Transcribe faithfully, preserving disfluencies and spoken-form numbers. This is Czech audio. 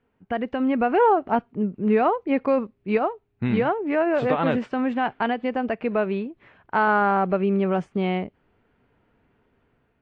tady to mě bavilo a jo, jako jo, hmm. jo, jo, jo, jako, Anet? Že to možná, Anet mě tam taky baví a baví mě vlastně